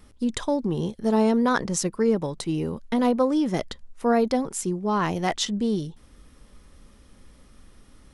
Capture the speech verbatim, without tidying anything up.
You told me that I am not disagreeable to you, and I believe it, for I don't see why that should be.